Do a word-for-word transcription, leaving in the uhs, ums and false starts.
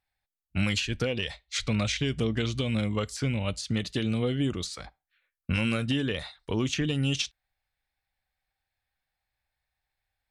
Мы считали, что нашли долгожданную вакцину от смертельного вируса, но на деле получили нечто